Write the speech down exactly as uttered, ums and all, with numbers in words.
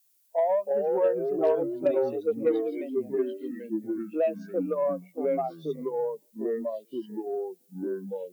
all his works in all places of his dominion. Bless the Lord, O my soul.